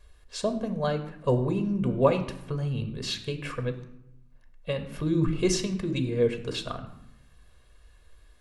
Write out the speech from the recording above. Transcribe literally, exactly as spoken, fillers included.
Something like a winged white flame escaped from it and flew hissing through the air to the sun.